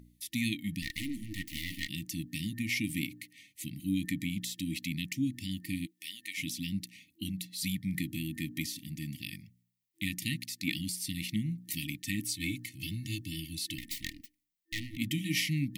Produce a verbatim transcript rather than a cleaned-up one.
Der über hundert Jahre alte Bergische Weg vom Ruhrgebiet durch die Naturparke Bergisches Land und Siebengebirge bis an den Rhein. Er trägt die Auszeichnung Qualitätsweg Wanderbares Deutschland. Im idyllischen